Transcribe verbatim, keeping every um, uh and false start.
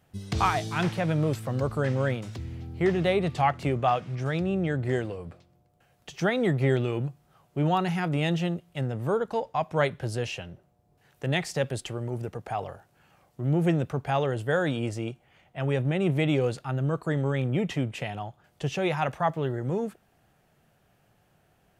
Hi, I'm Kevin Moose from Mercury Marine, here today to talk to you about draining your gear lube. To drain your gear lube, we want to have the engine in the vertical upright position. The next step is to remove the propeller. Removing the propeller is very easy, and we have many videos on the Mercury Marine YouTube channel to show you how to properly remove